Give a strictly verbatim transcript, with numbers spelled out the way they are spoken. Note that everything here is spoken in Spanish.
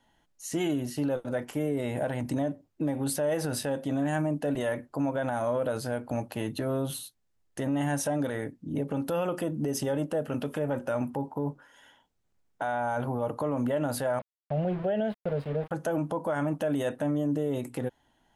Sí, sí, la verdad que Argentina me gusta eso, o sea, tienen esa mentalidad como ganadora, o sea, como que ellos tienen esa sangre. Y de pronto lo que decía ahorita, de pronto que le faltaba un poco al jugador colombiano, o sea, son muy buenos, pero sí le falta un poco esa mentalidad también de querer.